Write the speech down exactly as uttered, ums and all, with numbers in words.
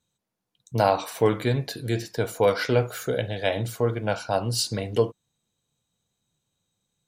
Nachfolgend wird der Vorschlag für eine Reihenfolge nach Hans Mendel